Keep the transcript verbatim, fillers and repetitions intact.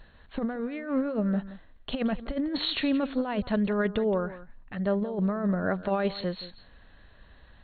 From a rear room came a thin stream of light under a door, and a low murmur of voices.